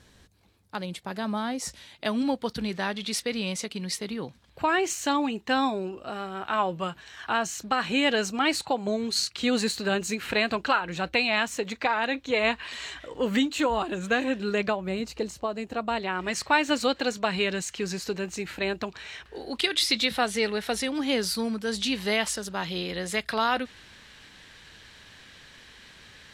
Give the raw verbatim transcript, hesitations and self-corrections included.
Além de pagar mais, é uma oportunidade de experiência aqui no exterior. Quais são, então, uh, Alba, as barreiras mais comuns que os estudantes enfrentam? Claro, já tem essa de cara, que é o vinte horas, né, legalmente, que eles podem trabalhar. Mas quais as outras barreiras que os estudantes enfrentam? O que eu decidi fazê-lo é fazer um resumo das diversas barreiras. É claro